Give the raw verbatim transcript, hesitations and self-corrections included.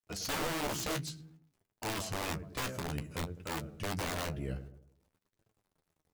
A several seats also definitely a, a do that idea.